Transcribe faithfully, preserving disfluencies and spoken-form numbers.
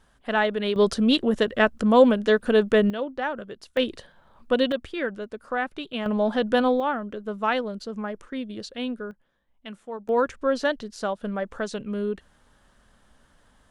Had I been able to meet with it at the moment, there could have been no doubt of its fate, but it appeared that the crafty animal had been alarmed at the violence of my previous anger, and forbore to present itself in my present mood.